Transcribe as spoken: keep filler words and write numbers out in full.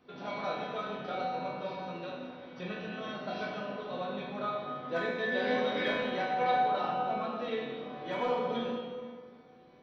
వచ్చినప్పుడు అధికారులు చాలా సమర్థవంతంగా చిన్న చిన్న సంఘటనలు అవన్నీ కూడా జరిగితే జరిగిందని కానీ ఎక్కడ కూడా అంతమంది ఎవరు